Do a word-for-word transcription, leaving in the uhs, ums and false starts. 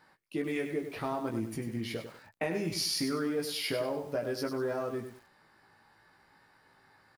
Give me a good comedy T V show. Any serious show that isn't a reality